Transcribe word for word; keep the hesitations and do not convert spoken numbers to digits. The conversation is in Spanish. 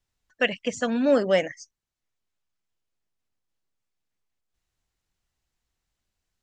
pero es que son muy buenas.